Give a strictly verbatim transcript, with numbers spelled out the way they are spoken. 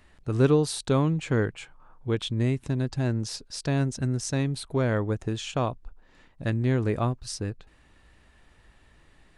The little stone church which Nathan attends stands in the same square with his shop, and nearly opposite.